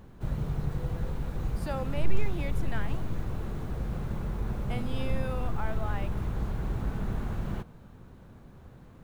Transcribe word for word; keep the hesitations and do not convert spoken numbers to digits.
So maybe you're here tonight and you are like,